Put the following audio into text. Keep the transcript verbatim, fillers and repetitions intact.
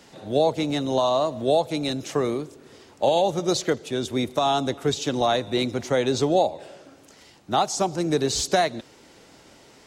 walking in love, walking in truth. All through the Scriptures, we find the Christian life being portrayed as a walk, not something that is stagnant.